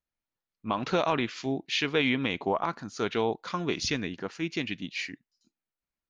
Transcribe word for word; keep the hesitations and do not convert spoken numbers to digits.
芒特奥利夫是位于美国阿肯色州康韦县的一个非建制地区。